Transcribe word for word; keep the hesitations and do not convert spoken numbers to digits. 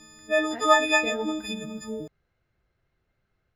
Архив Первого канала.